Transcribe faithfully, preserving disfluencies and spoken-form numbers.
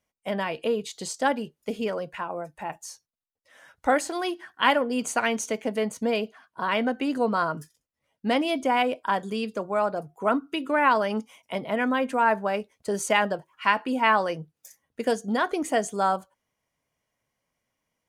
N I H to study the healing power of pets. Personally, I don't need science to convince me. I'm a beagle mom. Many a day, I'd leave the world of grumpy growling and enter my driveway to the sound of happy howling, because nothing says love